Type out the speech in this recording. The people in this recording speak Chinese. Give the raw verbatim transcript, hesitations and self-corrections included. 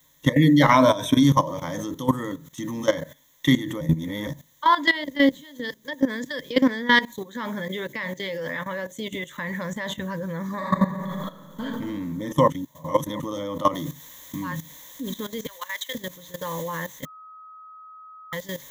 田人家的学习好的孩子都是集中在这些专业名人院。哦，对对，确实，那可能是，也可能是他祖上可能就是干这个的，然后要继续传承下去吧，可能。嗯，没错，老师说的很有道理。哇，你说这些我还确实不知道，哇塞，还是。